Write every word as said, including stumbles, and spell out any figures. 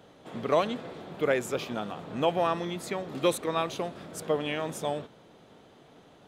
Broń, która jest zasilana nową amunicją, doskonalszą, spełniającą